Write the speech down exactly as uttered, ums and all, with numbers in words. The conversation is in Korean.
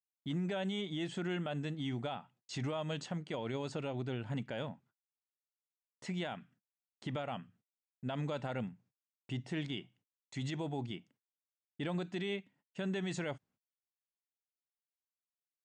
인간이 예수를 만든 이유가 지루함을 참기 어려워서라고들 하니까요. 특이함, 기발함, 남과 다름, 비틀기, 뒤집어보기 이런 것들이 현대미술의